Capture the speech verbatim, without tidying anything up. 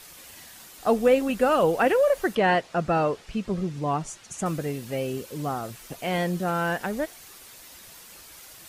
away we go. I don't want to forget about people who've lost somebody they love. And uh, I read